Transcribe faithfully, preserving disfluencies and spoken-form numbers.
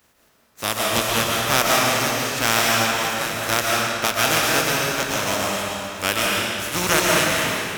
ولی